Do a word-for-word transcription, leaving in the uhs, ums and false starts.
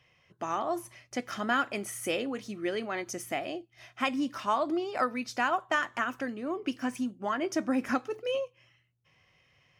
balls to come out and say what he really wanted to say? Had he called me or reached out that afternoon because he wanted to break up with me?